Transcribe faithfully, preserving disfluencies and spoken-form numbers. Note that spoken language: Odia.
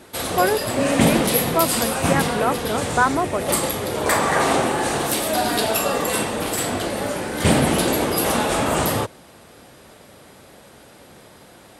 ଆପଣ ସ୍କ୍ରିନରେ ଏକ ଘଣ୍ଟିଆ ବ୍ଲକର ବାମ ପଟରେ